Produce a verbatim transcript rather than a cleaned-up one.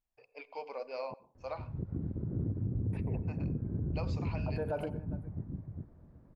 الكوبرا دي اه صراحة. لا بصراحة ال- حقيقة